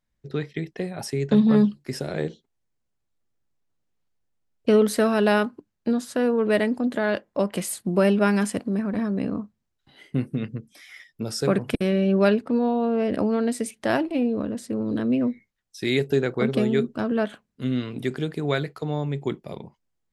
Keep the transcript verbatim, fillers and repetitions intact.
tú describiste, así tal cual, Ujú. quizá él. Qué dulce, ojalá, no sé, volver a encontrar o que s- vuelvan a ser mejores amigos. No sé, pues. Porque igual como eh, uno necesita a alguien, igual así un amigo Sí, estoy de con acuerdo. Yo, quien hablar. mm, yo creo que igual es como mi culpa, po.